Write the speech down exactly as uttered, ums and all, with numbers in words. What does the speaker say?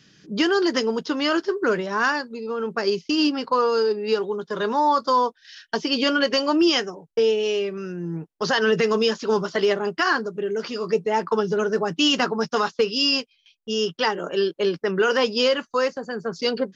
Yo no le tengo mucho miedo a los temblores, ¿ah? Vivimos en un país sísmico, he vivido algunos terremotos, así que yo no le tengo miedo. Eh, o sea, no le tengo miedo así como para salir arrancando, pero lógico que te da como el dolor de guatita, como esto va a seguir. Y claro, el, el temblor de ayer fue esa sensación que